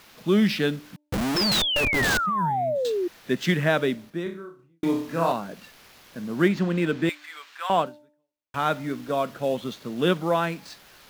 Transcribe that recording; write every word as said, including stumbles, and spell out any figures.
conclusion of this series that you'd have a bigger view of God. And the reason we need a big view of God is because a high view of God calls us to live right,